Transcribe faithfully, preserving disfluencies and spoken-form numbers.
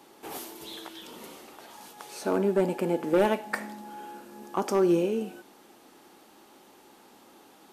Zo, nu ben ik in het werkatelier.